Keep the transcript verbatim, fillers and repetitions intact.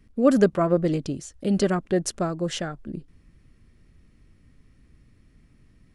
What are the probabilities? Interrupted Spargo sharply.